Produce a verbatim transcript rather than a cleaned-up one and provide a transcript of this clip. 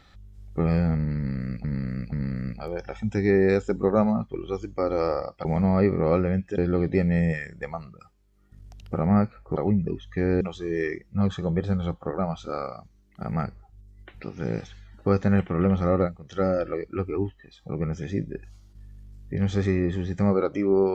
Pues, mm, a ver, la gente que hace programas, pues los hace para, para como no hay, probablemente es lo que tiene demanda. Para Mac, para Windows, que no se, no se convierten esos programas a, a Mac. Entonces, puedes tener problemas a la hora de encontrar lo que, lo que busques o lo que necesites. Y no sé si su sistema operativo